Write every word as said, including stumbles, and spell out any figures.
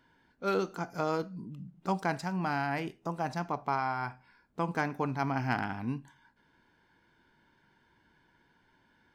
เออเออต้องการช่างไม้ต้องการช่างประปาต้องการคนทำอาหาร